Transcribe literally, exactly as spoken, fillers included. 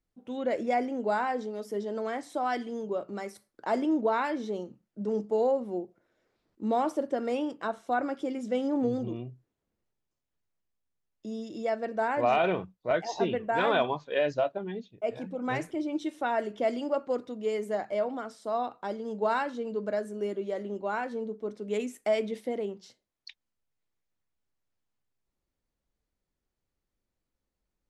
cultura e a linguagem, ou seja, não é só a língua, mas a linguagem de um povo mostra também a forma que eles veem o mundo. Uhum. E, e a verdade, Claro, claro que a sim. Não, é verdade uma, é exatamente, é que é, por mais é. que a gente fale que a língua portuguesa é uma só, a linguagem do brasileiro e a linguagem do português é diferente.